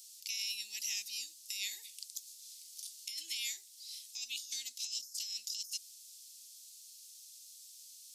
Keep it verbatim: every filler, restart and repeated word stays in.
gang and what have you, there and there. I'll be sure to post um, close-up